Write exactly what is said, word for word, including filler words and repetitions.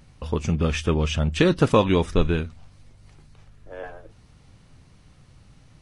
خودشون داشته باشن. چه اتفاقی افتاده؟